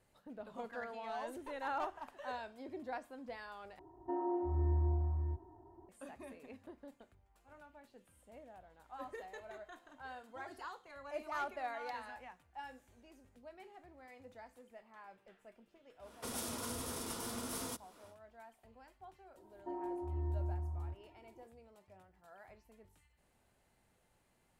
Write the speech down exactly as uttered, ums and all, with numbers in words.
the, the hooker, hooker ones, you know? um, you can dress them down. Sexy. I don't know if I should say that or not. Oh, I'll say it, whatever. Um, well, it's out there. Whether it's you out like there, it or not, yeah. yeah. Um, these women have been wearing the dresses that have, it's like completely open. Paltrow wore a dress, and Gwyneth Paltrow literally has the best body, and it doesn't even look good on her. I just think it's